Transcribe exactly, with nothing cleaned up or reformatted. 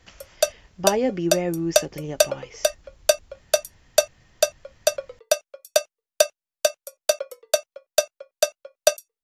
Buyer beware rule certainly applies.